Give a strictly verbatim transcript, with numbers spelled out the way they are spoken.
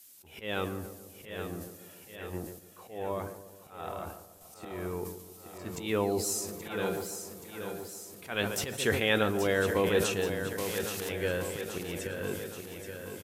him, him, and core uh, to to deals, kind of, kind of tips your hand on where Bobic and Manga think we need to